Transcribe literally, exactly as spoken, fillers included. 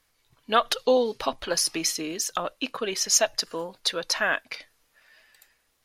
Not all poplar species are equally susceptible to attack.